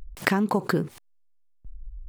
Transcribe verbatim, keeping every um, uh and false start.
韓国